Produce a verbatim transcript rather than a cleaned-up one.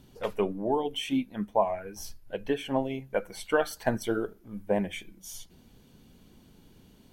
of the world sheet implies, additionally, that the stress tensor vanishes.